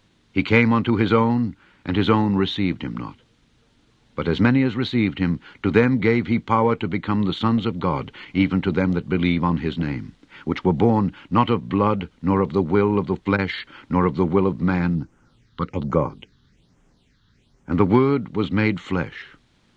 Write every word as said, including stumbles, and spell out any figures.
He came unto his own, and his own received him not. But as many as received him, to them gave he power to become the sons of God, even to them that believe on his name, which were born not of blood, nor of the will of the flesh, nor of the will of man, but of God. And the Word was made flesh,